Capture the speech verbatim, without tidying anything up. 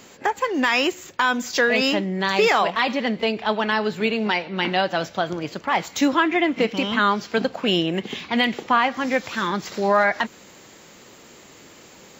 That's a nice, um, sturdy it's a nice feel. Weight. I didn't think, uh, when I was reading my, my notes, I was pleasantly surprised. two hundred fifty mm-hmm. pounds for the queen, and then five hundred pounds for... Um,